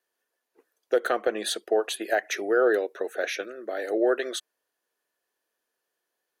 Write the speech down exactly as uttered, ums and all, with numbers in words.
The company supports the actuarial profession by awarding